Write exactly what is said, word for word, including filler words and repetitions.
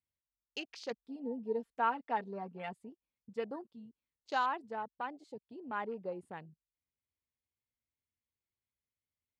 ਇੱਕ ਸ਼ੱਕੀ ਨੂੰ ਗ੍ਰਿਫਤਾਰ ਕਰ ਲਿਆ ਗਿਆ ਸੀ, ਜਦੋਂ ਕਿ ਚਾਰ ਜਾਂ ਪੰਜ ਸ਼ੱਕੀ ਮਾਰੇ ਗਏ ਸਨ।